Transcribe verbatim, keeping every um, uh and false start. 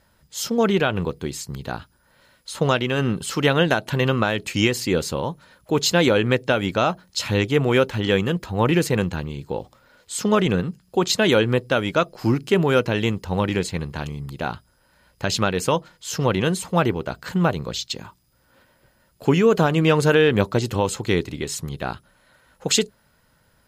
숭어리라는 것도 있습니다. 송아리는 수량을 나타내는 말 뒤에 쓰여서 꽃이나 열매 따위가 잘게 모여 달려있는 덩어리를 세는 단위이고, 숭어리는 꽃이나 열매 따위가 굵게 모여 달린 덩어리를 세는 단위입니다. 다시 말해서 숭어리는 송아리보다 큰 말인 것이죠. 고유어 단위 명사를 몇 가지 더 소개해 드리겠습니다. 혹시